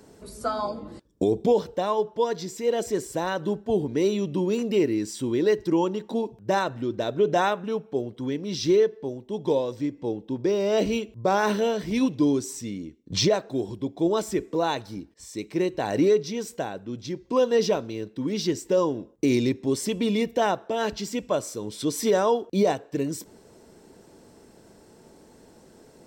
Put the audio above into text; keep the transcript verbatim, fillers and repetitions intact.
O portal pode ser acessado por meio do endereço eletrônico w w w ponto m g ponto gov ponto b r barra Rio Doce. De acordo com a CEPLAG, Secretaria de Estado de Planejamento e Gestão, ele possibilita a participação social e a transparência